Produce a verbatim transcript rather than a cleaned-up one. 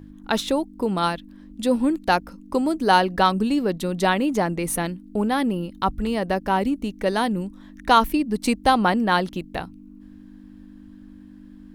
ਅਸ਼ੋਕ ਕੁਮਾਰ, ਜੋ ਹੁਣ ਤੱਕ ਕੁਮੁਦਲਾਲ ਗਾਂਗੁਲੀ ਵਜੋਂ ਜਾਣੇ ਜਾਂਦੇ ਸਨ, ਉਨ੍ਹਾਂ ਨੇ ਆਪਣੀ ਅਦਾਕਾਰੀ ਦੀ ਕਲਾ ਨੂੰ ਕਾਫ਼ੀ ਦੁਚਿੱਤਾ ਮਨ ਨਾਲ ਕੀਤਾ।